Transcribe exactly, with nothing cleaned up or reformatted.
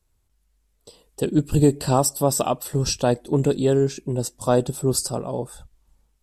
Der übrige Karstwasserabfluss steigt unterirdisch in das breite Flusstal auf.